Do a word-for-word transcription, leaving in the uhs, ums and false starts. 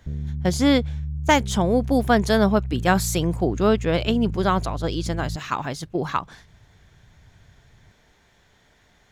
可是在宠物部分真的会比较辛苦，就会觉得哎，你不知道找这个医生到底是好还是不好。